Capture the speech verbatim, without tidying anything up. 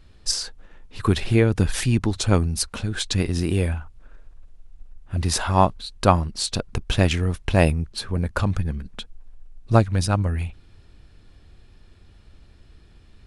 He could hear the feeble tones close to his ear, and his heart danced at the pleasure of playing to an accompaniment like Miss Amory.